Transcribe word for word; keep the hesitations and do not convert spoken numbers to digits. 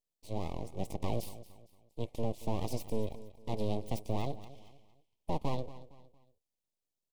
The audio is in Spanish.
ciudades de nuestro país, incluso asistir allí a un festival teatral.